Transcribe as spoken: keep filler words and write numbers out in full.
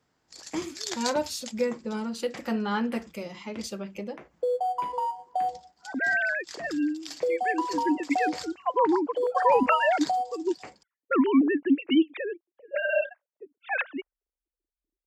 معرفش بجد، معرفش انت كان عندك حاجة شبه كده؟